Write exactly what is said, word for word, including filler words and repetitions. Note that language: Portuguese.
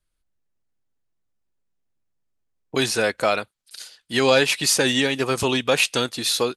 Pois é, cara. E eu acho que isso aí ainda vai evoluir bastante, só